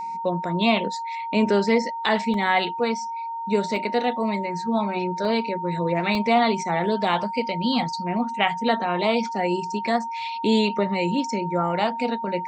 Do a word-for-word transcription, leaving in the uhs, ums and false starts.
compañeros. Entonces, al final, pues yo sé que te recomendé en su momento de que pues obviamente analizaras los datos que tenías. Tú me mostraste la tabla de estadísticas y pues me dijiste, yo ahora que recolecté